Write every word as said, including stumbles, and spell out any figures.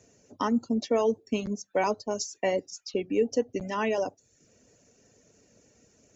Uncontrolled things brought us a distributed denial of